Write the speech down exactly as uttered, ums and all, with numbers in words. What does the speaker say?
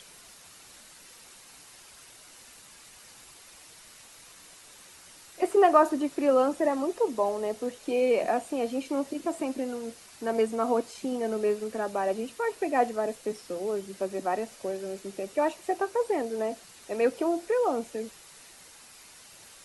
Esse negócio de freelancer é muito bom, né? Porque, assim, a gente não fica sempre num- na mesma rotina, no mesmo trabalho. A gente pode pegar de várias pessoas e fazer várias coisas ao mesmo tempo, que eu acho que você tá fazendo, né? É meio que um freelancer.